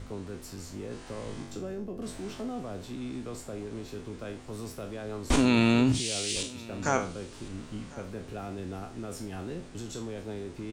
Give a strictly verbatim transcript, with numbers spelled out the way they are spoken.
taką decyzję, to trzeba ją po prostu uszanować i rozstajemy się tutaj, pozostawiając mm. ale jakiś tam dorobek i, i pewne plany na, na zmiany. Życzę mu jak najlepiej.